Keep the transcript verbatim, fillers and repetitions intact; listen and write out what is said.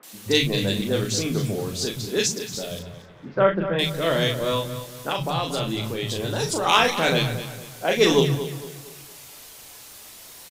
digging that you've never seen before sits to this side, you start to think, all right, well, now Bob's out of the equation. And that's where I kind of, I get a little